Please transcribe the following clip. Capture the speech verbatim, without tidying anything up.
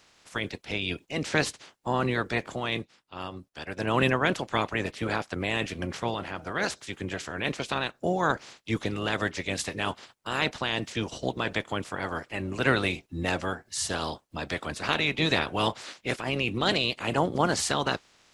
offering to pay you interest on your Bitcoin, um, better than owning a rental property that you have to manage and control and have the risks. You can just earn interest on it, or you can leverage against it. Now, I plan to hold my Bitcoin forever and literally never sell my Bitcoin. So how do you do that? Well, if I need money, I don't want to sell that